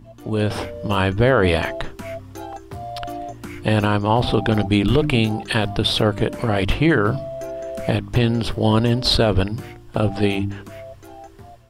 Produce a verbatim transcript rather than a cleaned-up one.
with my Variac. And I'm also going to be looking at the circuit right here at pins one and seven of the